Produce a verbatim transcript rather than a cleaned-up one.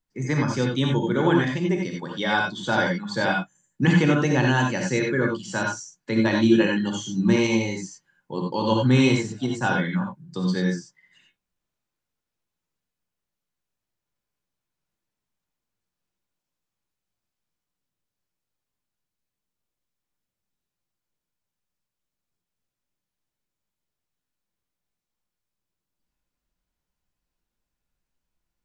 es demasiado tiempo, pero bueno, hay gente que pues ya, tú sabes, ¿no? O sea, no es que no tenga nada que hacer, pero quizás tenga libre al menos un mes o, o dos meses, quién sabe, ¿no? Entonces,